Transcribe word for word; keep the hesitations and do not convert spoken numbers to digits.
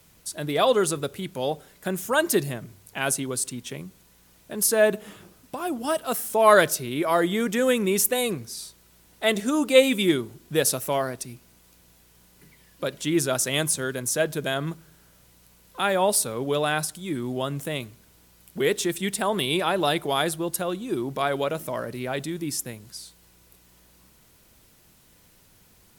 And the elders of the people confronted him as he was teaching and said, "By what authority are you doing these things? And who gave you this authority?" But Jesus answered and said to them, "I also will ask you one thing, which if you tell me, I likewise will tell you by what authority I do these things.